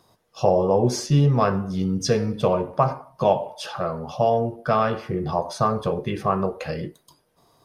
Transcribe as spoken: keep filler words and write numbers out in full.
何老師問現正在北角長康街勸學生早啲返屋企